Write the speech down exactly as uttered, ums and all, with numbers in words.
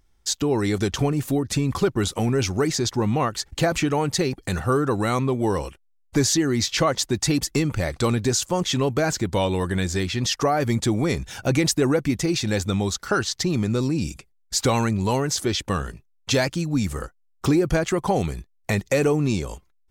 Story of the twenty fourteen Clippers owner's racist remarks captured on tape and heard around the world. The series charts the tape's impact on a dysfunctional basketball organization striving to win against their reputation as the most cursed team in the league. Starring Lawrence Fishburne, Jackie Weaver, Cleopatra Coleman, and Ed O'Neill.